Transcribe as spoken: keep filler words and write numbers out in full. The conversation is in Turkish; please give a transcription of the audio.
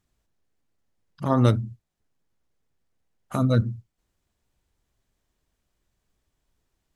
Anladım. Anladım.